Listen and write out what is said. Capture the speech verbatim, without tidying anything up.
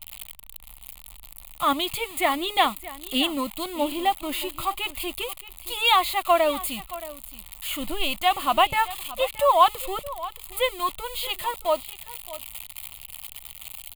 আমি ঠিক জানি না এই নতুন মহিলা প্রশিক্ষকের থেকে কি আশা করা উচিত। শুধু এটা ভাবাটা একটু অদ্ভুত যে নতুন শেখার পদ্ধতি